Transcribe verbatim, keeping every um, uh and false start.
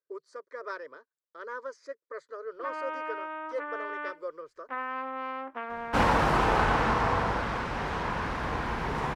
उत्सवका बारेमा अनावश्यक प्रश्नहरू नसोधिकन केक बनाउने काम गर्नुहोस् त।